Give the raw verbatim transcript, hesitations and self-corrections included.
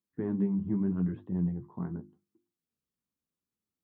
expanding human understanding of climate.